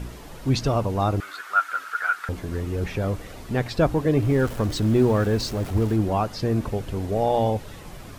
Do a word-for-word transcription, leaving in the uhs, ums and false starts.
We still have a lot of music left on the Forgotten Country Radio Show. Next up, we're going to hear from some new artists like Willie Watson, Colter Wall,